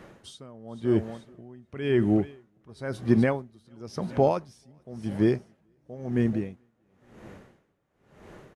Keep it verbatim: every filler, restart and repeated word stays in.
onde o emprego, o processo de neoindustrialização pode sim conviver com o meio ambiente.